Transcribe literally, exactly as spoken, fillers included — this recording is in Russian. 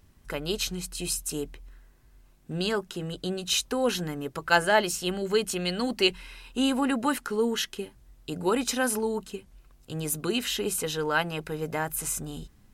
конечностью степь. Мелкими и ничтожными показались ему в эти минуты и его любовь к Лужке, и горечь разлуки, и несбывшееся желание повидаться с ней.